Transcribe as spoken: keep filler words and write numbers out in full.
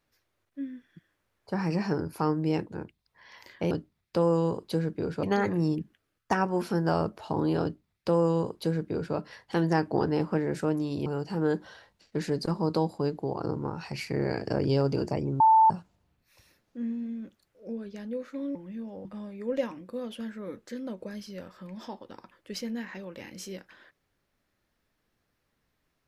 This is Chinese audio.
嗯。就还是很方便的。哎，都就是比如说，那对。你大部分的朋友都就是比如说他们在国内，或者说你朋友他们就是最后都回国了吗？还是呃也有留在英国的？嗯，我研究生朋友，嗯、有两个算是真的关系很好的，就现在还有联系。